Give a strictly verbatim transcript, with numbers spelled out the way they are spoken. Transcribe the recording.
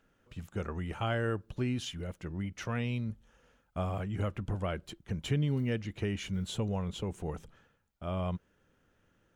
You've got to rehire police. You have to retrain. Uh, you have to provide t- continuing education and so on and so forth. Um,